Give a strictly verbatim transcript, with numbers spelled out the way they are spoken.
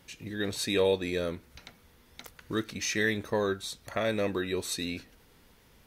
you're going to see all the um, rookie sharing cards. High number you'll see